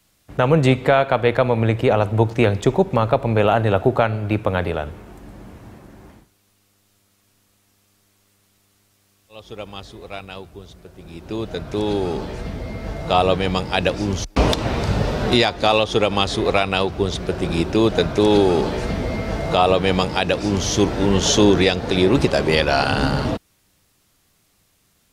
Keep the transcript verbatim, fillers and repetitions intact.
Namun jika K P K memiliki alat bukti yang cukup, maka pembelaan dilakukan di pengadilan. Kalau sudah masuk ranah hukum seperti itu, tentu kalau memang ada unsur, ya kalau sudah masuk ranah hukum seperti itu, tentu kalau memang ada unsur-unsur yang keliru kita bela.